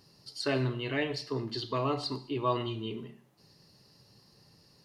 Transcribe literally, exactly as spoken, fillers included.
социальным неравенством, дисбалансом и волнениями.